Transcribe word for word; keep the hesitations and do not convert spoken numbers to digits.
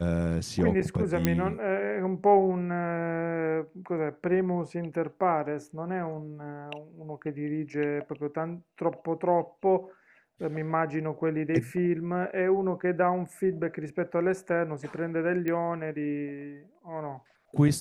eh, si Quindi occupa scusami, non- di... è un po' un eh, cos'è, primus inter pares, non è un, eh, uno che dirige proprio tan- troppo troppo, eh, mi immagino quelli dei E- film, è uno che dà un feedback rispetto all'esterno, si prende degli oneri o no?